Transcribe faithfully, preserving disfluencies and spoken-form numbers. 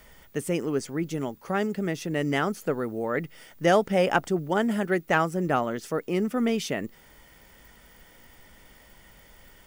The Saint Louis Regional Crime Commission announced the reward. They'll pay up to one hundred thousand dollars for information